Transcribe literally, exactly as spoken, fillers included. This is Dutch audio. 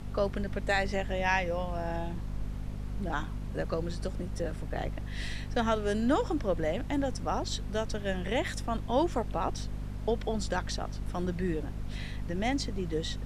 kopende partij zeggen, ja joh, uh, nou, daar komen ze toch niet uh, voor kijken. Toen hadden we nog een probleem en dat was dat er een recht van overpad op ons dak zat van de buren. De mensen die dus